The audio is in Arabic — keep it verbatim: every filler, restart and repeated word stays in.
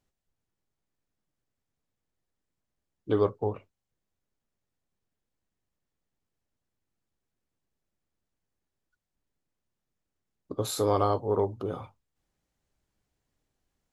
ليفربول. نص ملعب أوروبي.